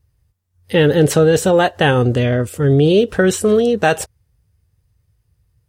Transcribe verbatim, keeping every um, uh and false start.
And and so there's a letdown there. For me, personally, that's